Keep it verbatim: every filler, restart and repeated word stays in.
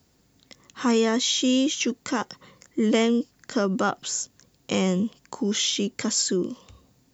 Hiyashi Chuka Lamb Kebabs and Kushikatsu